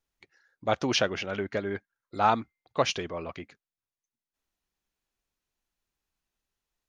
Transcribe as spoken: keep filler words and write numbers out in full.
Bár túlságosan előkelő, lám, kastélyban lakik.